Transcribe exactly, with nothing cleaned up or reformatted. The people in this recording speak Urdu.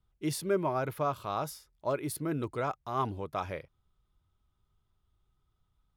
اسم معرفہ خاص اور اسم نکره عام ہوتا ہے۔